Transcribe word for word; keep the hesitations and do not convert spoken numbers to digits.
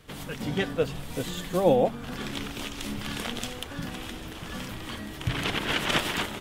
that you get the, the straw